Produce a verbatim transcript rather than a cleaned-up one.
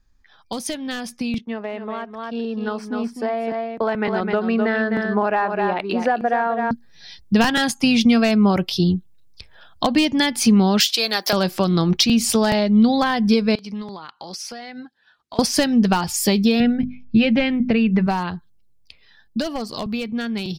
osemnásťtýždňové mladky, nosnice, plemeno dominant, Moravia, Izabral, dvanásťtýždňové morky. Objednať si môžete na telefónnom čísle nula deväť nula osem, osem dva sedem, jeden tri dva. Dovoz objednanej